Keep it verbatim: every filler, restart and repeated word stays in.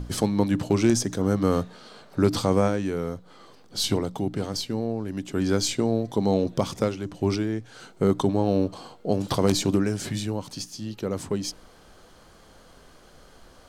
Les fondements du projet, c'est quand même euh, le travail euh, sur la coopération, les mutualisations, comment on partage les projets, euh, comment on, on travaille sur de l'infusion artistique à la fois ici.